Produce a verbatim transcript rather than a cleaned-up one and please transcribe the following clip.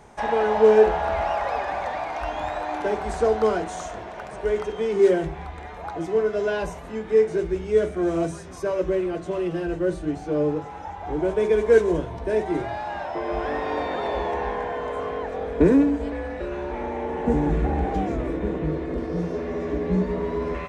Wood, thank you so much. It's great to be here. It's one of the last few gigs of the year for us, celebrating our twentieth anniversary, so we're going to make it a good one. Thank you. Mm-hmm.